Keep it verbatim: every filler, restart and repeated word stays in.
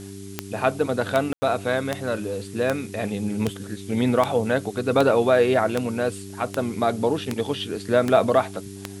لحد ما دخلنا بقى فاهم احنا الاسلام، يعني المسلمين راحوا هناك وكده بداوا بقى ايه يعلموا الناس، حتى ما اجبروش ان يخش الاسلام، لا براحتك